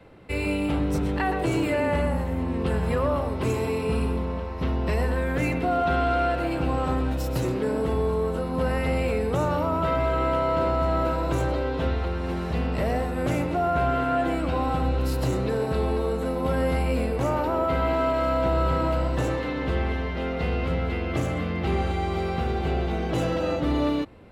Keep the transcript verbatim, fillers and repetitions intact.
At the end of your game, everybody wants to know the way you are. Everybody wants to know the way you are.